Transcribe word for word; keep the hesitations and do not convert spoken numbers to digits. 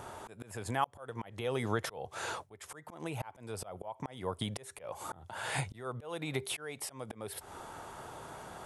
This is now part of my daily ritual, which frequently happens as I walk my Yorkie disco. Your ability to curate some of the most